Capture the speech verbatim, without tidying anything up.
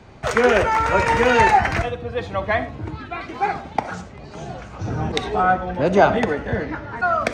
Good. Looks good. Stay the position, okay? Good job. Right there.